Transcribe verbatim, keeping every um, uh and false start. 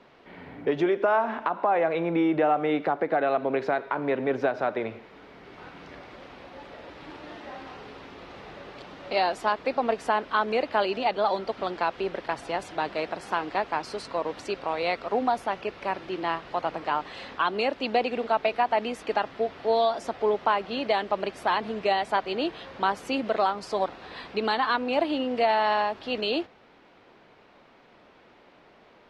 Ya, Julita, apa yang ingin didalami K P K dalam pemeriksaan Amir Mirza saat ini? Ya, Sakti, pemeriksaan Amir kali ini adalah untuk melengkapi berkasnya sebagai tersangka kasus korupsi proyek Rumah Sakit Kardina Kota Tegal. Amir tiba di gedung K P K tadi sekitar pukul sepuluh pagi dan pemeriksaan hingga saat ini masih berlangsung. Di mana Amir hingga kini